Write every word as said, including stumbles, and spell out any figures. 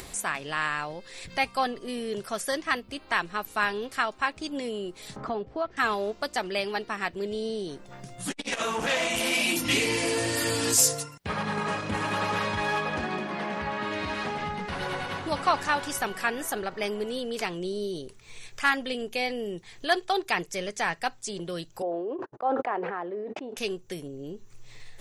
สายลาวแต่ก่อนอื่นขอเชิญท่านติดตามรับฟังข่าวภาคที่หนึ่งของพวกเฮาประจำแรงวันพฤหัสมื้อนี้ วี โอ เอ News หัวข้อข่าวที่สำคัญสำหรับแรงมื้อนี้มีดังนี้ท่านบลิงเกนเริ่มต้นการเจรจากับจีนโดยกงก่อนการหารือที่เข่งตึง